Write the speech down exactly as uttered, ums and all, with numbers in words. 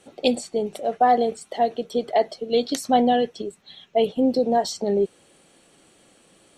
Incidents of violence targeted at religious minorities by Hindu nationalists.